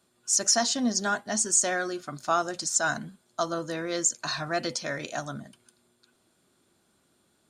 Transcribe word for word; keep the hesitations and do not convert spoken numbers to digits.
Succession is not necessarily from father to son, although there is a hereditary element.